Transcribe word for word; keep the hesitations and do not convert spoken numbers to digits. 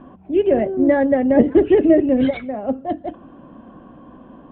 You do it. No, no, no, no, no, no, no, no.